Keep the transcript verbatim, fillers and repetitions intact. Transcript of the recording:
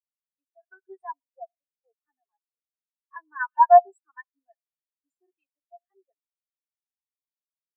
बिसोरबो गोजाम बिजाबफोरखौ फानो माथो। आं माब्लाबाबो सानाखैमोन बिसोर बेफोरखौ फानगोन।